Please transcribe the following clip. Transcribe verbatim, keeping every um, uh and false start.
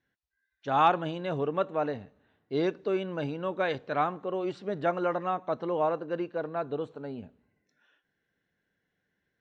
چار مہینے حرمت والے ہیں، ایک تو ان مہینوں کا احترام کرو، اس میں جنگ لڑنا، قتل و غارت گری کرنا درست نہیں ہے۔